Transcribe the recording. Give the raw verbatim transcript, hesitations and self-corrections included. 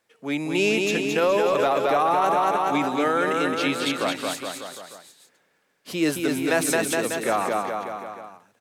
We need, we need to know, know about, about God, God we learn, learn in Jesus Christ. Christ. He is he the is message, message of God. God.